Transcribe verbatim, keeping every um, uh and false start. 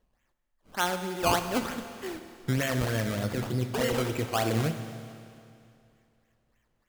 Χαμηλώνω. Ναι, ναι, ναι, ναι, αυτό είναι το κεφάλι μου.